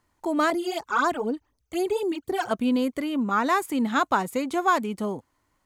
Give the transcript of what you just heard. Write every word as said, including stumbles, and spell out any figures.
કુમારીએ આ રોલ તેની મિત્ર અભિનેત્રી માલા સિન્હા પાસે જવા દીધો.